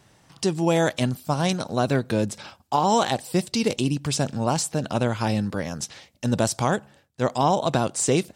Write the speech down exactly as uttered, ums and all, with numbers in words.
activewear, and fine leather goods, all at fifty to eighty percent less than other high-end brands. And the best part? They're all about safe,